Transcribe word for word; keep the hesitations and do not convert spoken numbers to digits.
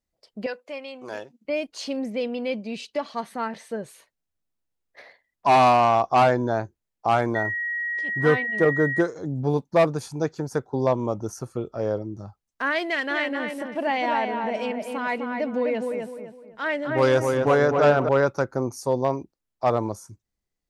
Gökten Ne? indi, çim zemine düştü hasarsız. A! Aynen. Aynen. Gök Aynen. gö gö gö bulutlar dışında kimse kullanmadı sıfır ayarında. Aynen, aynen. aynen. Sıfır, Sıfır ayarında, ayarında emsalinde, emsalinde boyasız. boyasız. Aynen. Boyası, boya, boya, boya takıntısı olan aramasın.